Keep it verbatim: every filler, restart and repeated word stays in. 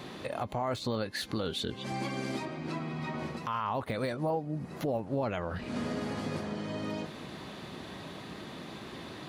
a parcel of explosives. Ah, okay. Wait, well, whatever.